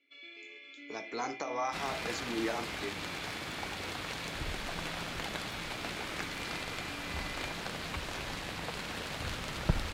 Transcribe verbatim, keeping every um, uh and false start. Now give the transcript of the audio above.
La planta baja es muy amplia.